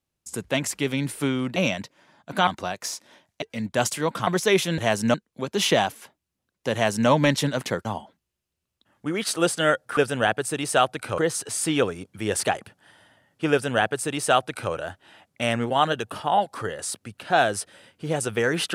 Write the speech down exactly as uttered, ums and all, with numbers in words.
to Thanksgiving food and a complex industrial conversation that has no with the chef that has no mention of turkey at all. We reached listener who lives in Rapid City, South Dakota, Chris Seeley, via Skype. He lives in Rapid City, South Dakota, and we wanted to call Chris because he has a very